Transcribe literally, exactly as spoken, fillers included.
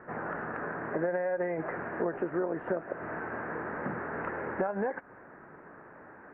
and then add ink, which is really simple. Now next